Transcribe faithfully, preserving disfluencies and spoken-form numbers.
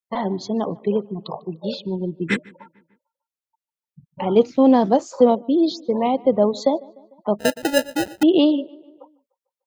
لا مش انا قلت لك ما تخرجيش من البيت؟ قالت له انا بس ما فيش سمعت دوشه فكنت بشوف في ايه.